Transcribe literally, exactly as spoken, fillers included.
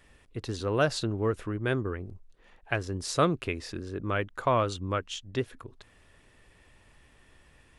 It is a lesson worth remembering, as in some cases it might cause much difficulty.